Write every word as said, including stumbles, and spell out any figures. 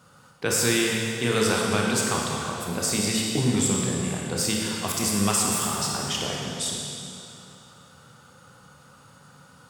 dass sie ihre Sachen beim Discounter kaufen, dass sie sich ungesund ernähren, dass sie auf diesen Massenfraß einsteigen müssen.